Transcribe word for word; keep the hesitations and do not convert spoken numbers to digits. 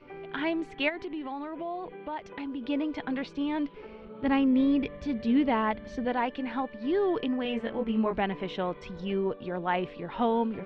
I'm scared to be vulnerable, but I'm beginning to understand that I need to do that so that I can help you in ways that will be more beneficial to you, your life, your home, your